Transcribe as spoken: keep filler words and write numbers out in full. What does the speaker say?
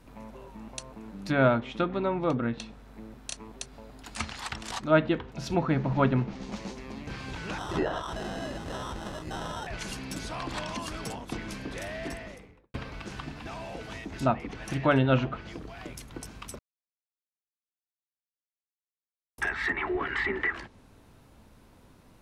Так, что бы нам выбрать? Давайте с мухой походим. Да, прикольный ножик.